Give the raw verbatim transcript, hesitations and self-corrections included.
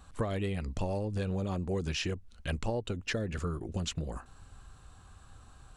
Friday and Paul then went on board the ship, and Paul took charge of her once more.